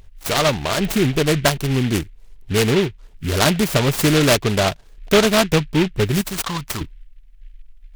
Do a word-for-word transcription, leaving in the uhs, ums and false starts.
చాలా మంచి internet banking ఉంది. నేను ఎలాంటి సమస్యలు లేకుండా త్వరగా డబ్బు బదిలీ చేసుకోవచ్చు.